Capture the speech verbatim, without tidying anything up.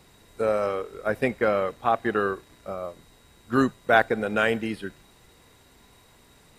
uh, I think, a popular uh, group back in the nineties or